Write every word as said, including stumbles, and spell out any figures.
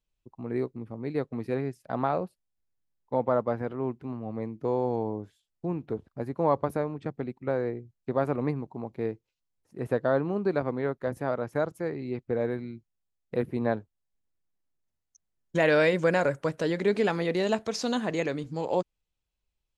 como le digo, con mi familia, con mis seres amados, como para pasar los últimos momentos juntos. Así como va a pasar en muchas películas de que pasa lo mismo, como que se acaba el mundo y la familia lo que hace es abrazarse y esperar el, el final. Claro, es buena respuesta. Yo creo que la mayoría de las personas haría lo mismo.